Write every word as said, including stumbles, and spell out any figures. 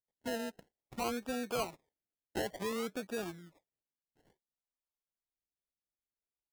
Please pounding breath. Let me begin.